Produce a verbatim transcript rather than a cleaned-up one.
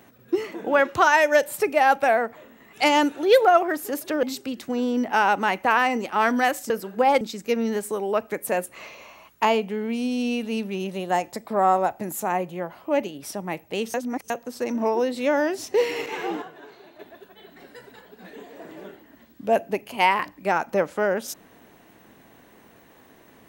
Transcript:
We're pirates together. And Lilo, her sister, just between uh, my thigh and the armrest is wet. And she's giving me this little look that says, I'd really, really like to crawl up inside your hoodie. So my face has got the same hole as yours. But the cat got there first.